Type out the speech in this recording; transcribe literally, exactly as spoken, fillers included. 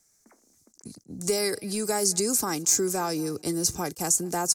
there, you guys do find true value in this podcast, and that's